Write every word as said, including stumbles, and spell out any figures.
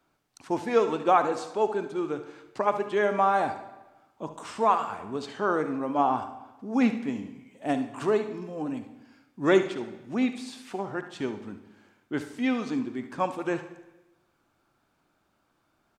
Fulfilled what God had spoken through the prophet Jeremiah. A cry was heard in Ramah, weeping and great mourning. Rachel weeps for her children, refusing to be comforted.